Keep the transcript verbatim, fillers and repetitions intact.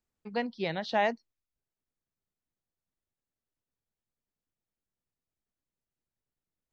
Gun की है ना शायद।